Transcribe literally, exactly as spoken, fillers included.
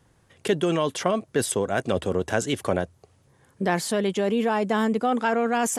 که دونالد ترامپ به سرعت ناتو را تضعیف کند. در سال جاری رای دهندگان قرار است